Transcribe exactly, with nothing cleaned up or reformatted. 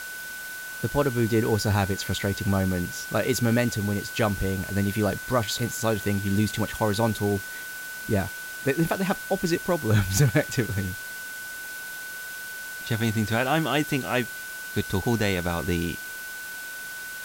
The Podoboo did also have its frustrating moments, like its momentum when it's jumping, and then if you like brush against the side of things, you lose too much horizontal. Yeah, in fact, they have opposite problems effectively. Do you have anything to add? I'm, I think I could talk all day about the